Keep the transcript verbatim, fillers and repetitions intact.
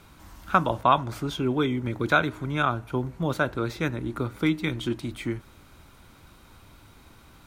汉堡法姆斯是位于美国加利福尼亚州默塞德县的一个非建制地区。